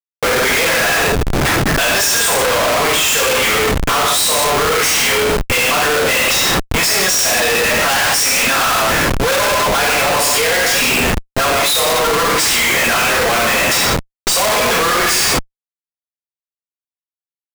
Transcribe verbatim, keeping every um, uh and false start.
But at the beginning of that, uh, this is photo, I'm going to show you how to solve Rubik's Cube in under a minute using this method and practicing enough. Well, I can almost guarantee help you solve the Rubik's Cube in under one minute. Solving the Rubik's